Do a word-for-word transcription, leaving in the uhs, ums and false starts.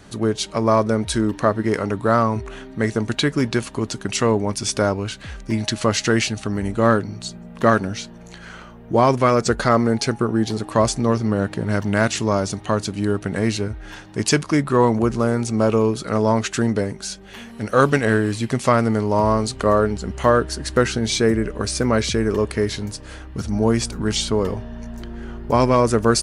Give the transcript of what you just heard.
which allowed them to propagate underground, make them particularly difficult to control once established, leading to frustration for many gardens, gardeners. Wild violets are common in temperate regions across North America and have naturalized in parts of Europe and Asia. They typically grow in woodlands, meadows, and along stream banks. In urban areas, you can find them in lawns, gardens, and parks, especially in shaded or semi-shaded locations with moist, rich soil. Wild violets are versatile